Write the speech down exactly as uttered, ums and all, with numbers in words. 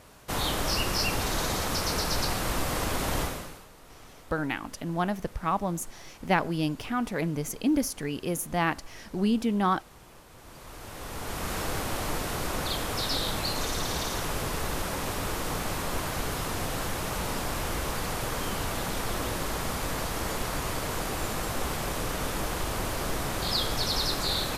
burnout. And one of the problems that we encounter in this industry is that we do not